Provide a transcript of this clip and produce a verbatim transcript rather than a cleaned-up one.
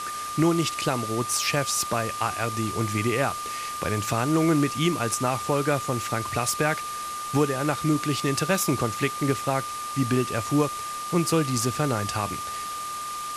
Nur nicht Klamroths Chefs bei A R D und W D R. Bei den Verhandlungen mit ihm als Nachfolger von Frank Plasberg wurde er nach möglichen Interessenkonflikten gefragt, wie Bild erfuhr, und soll diese verneint haben.